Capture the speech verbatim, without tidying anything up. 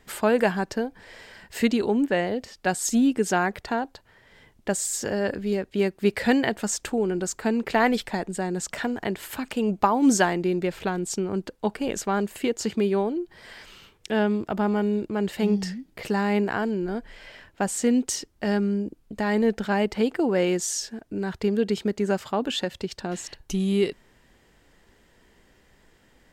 Folge hatte für die Umwelt, dass sie gesagt hat, dass äh, wir, wir, wir können etwas tun und das können Kleinigkeiten sein. Das kann ein fucking Baum sein, den wir pflanzen. Und okay, es waren vierzig Millionen, ähm, aber man, man fängt mhm. klein an. Ne? Was sind ähm, deine drei Takeaways, nachdem du dich mit dieser Frau beschäftigt hast? Die